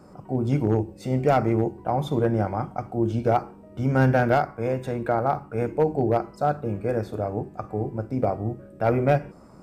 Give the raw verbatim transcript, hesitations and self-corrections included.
အကူကြီးကိုရှင်းပြပေးဖို့တောင်းဆိုတဲ့နေရာမှာအကူကြီးကဒီမန်တန်ကဘယ်အချိန်ကာလဘယ်ပုံကူကစတင်ခဲ့တယ်ဆိုတာကိုအကူမသိပါဘူးဒါပေမဲ့